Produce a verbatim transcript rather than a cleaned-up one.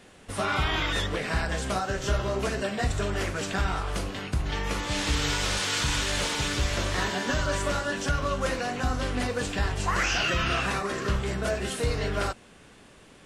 We had a spot of trouble with the next door neighbor's car, and another spot of trouble with another neighbor's cat. I don't know how he's looking, but he's feeling rough.